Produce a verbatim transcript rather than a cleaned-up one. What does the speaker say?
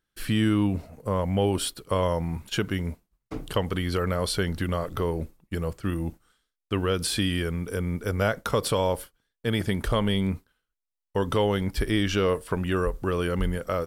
few, uh, most um, shipping companies are now saying do not go, you know, through the Red Sea, and, and, and that cuts off anything coming or going to Asia from Europe, really. I mean, uh,